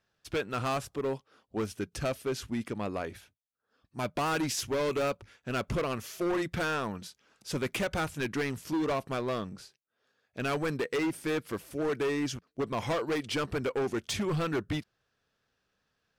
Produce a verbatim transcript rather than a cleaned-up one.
spent in the hospital was the toughest week of my life. My body swelled up and I put on forty pounds, so they kept having to drain fluid off my lungs. And I went to AFib for four days with my heart rate jumping to over two hundred beats.